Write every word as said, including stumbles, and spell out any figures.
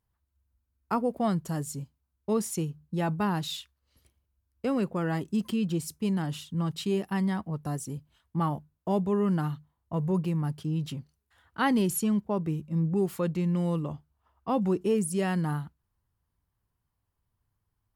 akwụkwọ ntazi, ose, yabasị. E nwekwara ike iji spinach nọchie anya ụtazị ma ọ bụrụ na ọ bụghị maka iji. A na-esi nkwọbi mgbe ụfọdụ n'ụlọ. Ọ bụ ezie na